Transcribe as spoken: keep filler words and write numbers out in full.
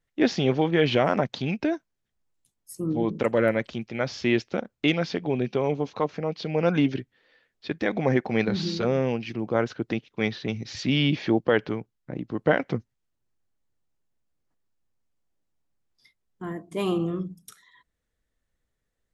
E assim, eu vou viajar na quinta, vou Sim. trabalhar na quinta e na sexta e na segunda, então eu vou ficar o final de semana livre. Você tem alguma Uhum. recomendação de lugares que eu tenho que conhecer em Recife ou perto, aí por perto? Ah, tenho.